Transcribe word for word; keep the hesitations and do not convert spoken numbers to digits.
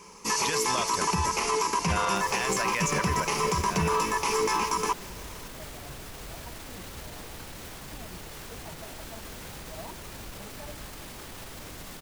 Just loved him. Uh, as I guess everybody did. Uh,